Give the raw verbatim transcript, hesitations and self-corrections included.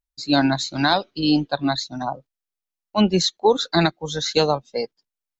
nacional i internacional, un discurs en acusació del fet.